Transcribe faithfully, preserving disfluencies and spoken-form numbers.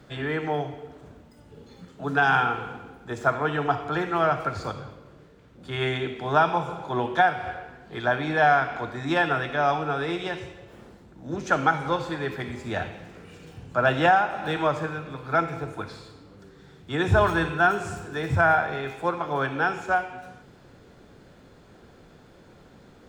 Llevemos un desarrollo más pleno a las personas, que podamos colocar en la vida cotidiana de cada una de ellas muchas más dosis de felicidad. Para allá debemos hacer los grandes esfuerzos. Y en esa ordenanza, de esa eh, forma de gobernanza,